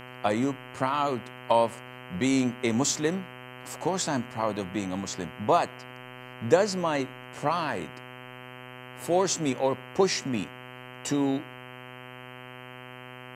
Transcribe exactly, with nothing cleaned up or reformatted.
Are you proud of being a Muslim? Of course I'm proud of being a Muslim. But does my pride force me or push me to